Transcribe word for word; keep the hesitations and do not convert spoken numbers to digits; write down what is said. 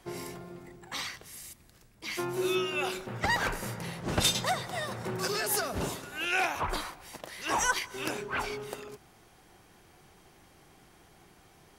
Alyssa!